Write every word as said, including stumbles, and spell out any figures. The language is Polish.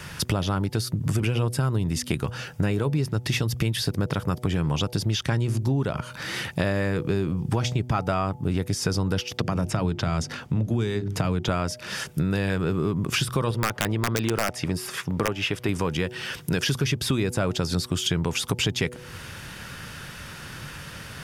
z plażami, to jest wybrzeże Oceanu Indyjskiego. Nairobi jest na tysiąc pięćset metrach nad poziomem morza, to jest mieszkanie w górach. E, właśnie pada, jak jest sezon deszczu, to pada cały czas, mgły cały czas, e, wszystko rozmaka, nie ma melioracji, więc brodzi się w tej wodzie. Wszystko się psuje cały czas, w związku z czym, bo wszystko przecieka.